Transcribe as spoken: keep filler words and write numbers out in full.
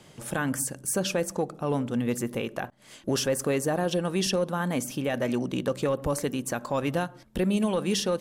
Franks sa švedskog Lond univerziteta. U Švedskoj je zaraženo više od dvanaest hiljada ljudi, dok je od posljedica kovida preminulo više od